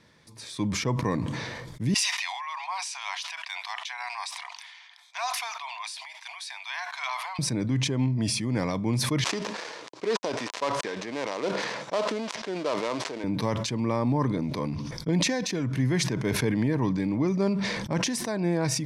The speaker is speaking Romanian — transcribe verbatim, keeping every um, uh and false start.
Sub șopron. Vizitiul urma să aștepte întoarcerea noastră. De altfel, domnul Smith nu se îndoia că aveam să ne ducem misiunea la bun sfârșit, spre satisfacția generală, atunci când aveam să ne întoarcem la Morganton. În ceea ce îl privește pe fermierul din Wilden, acesta ne asigură